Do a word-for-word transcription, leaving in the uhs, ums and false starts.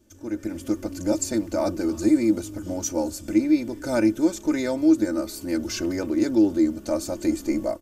kuri pirms turpat gadsimta atdeva dzīvības par mūsu valsts brīvību, kā arī tos, kuri jau mūsdienās snieguši lielu ieguldījumu tās attīstībā.